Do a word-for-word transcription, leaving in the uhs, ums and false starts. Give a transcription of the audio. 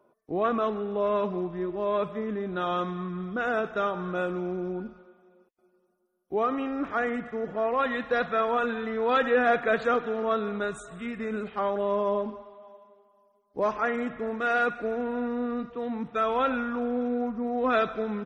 وما الله بغافل عما تعملون ومن حيث خرجت فول وجهك شطر المسجد الحرام وحيث ما كنتم فولوا وجوهكم